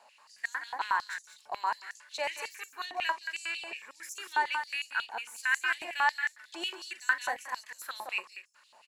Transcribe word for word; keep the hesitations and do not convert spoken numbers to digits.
और Chelsea football club के रूसी मालिक ने अपने सारे अधिकार टीम की दान संस्था को सौंपे थे।